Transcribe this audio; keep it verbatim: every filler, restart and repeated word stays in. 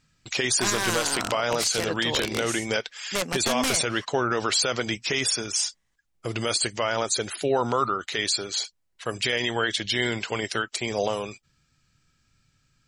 cases of domestic violence in the region, noting that his office had recorded over seventy cases of domestic violence and four murder cases from January to June twenty thirteen alone.